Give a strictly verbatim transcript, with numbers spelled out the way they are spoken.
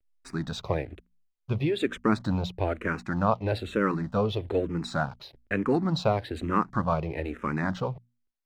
disclaimed. The views expressed in this podcast are not necessarily those of Goldman Sachs, and Goldman Sachs is not providing any financial,